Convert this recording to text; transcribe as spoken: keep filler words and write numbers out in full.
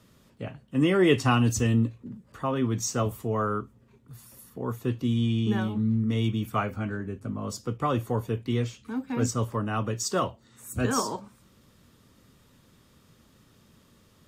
Yeah, and the area of town it's in probably would sell for four fifty, no. maybe five hundred at the most, but probably four fifty-ish. Okay. Would sell for now, but still. Still.